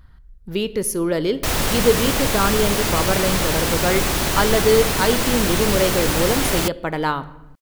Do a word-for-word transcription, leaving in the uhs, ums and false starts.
வீட்டு சூழலில், இது வீட்டு தானியங்கி பவர் லைன் தொடர்புகள் அல்லது ஐ பி நெறிமுறைகள் மூலம் செய்யப்படலாம்.